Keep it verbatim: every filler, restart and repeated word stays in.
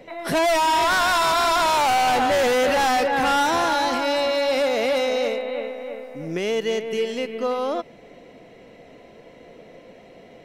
ख्याल रखा है मेरे दिल को।